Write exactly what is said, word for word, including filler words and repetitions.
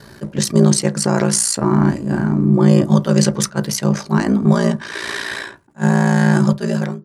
плюс-мінус, як зараз, ми готові запускатися офлайн. Ми готові гарантувати.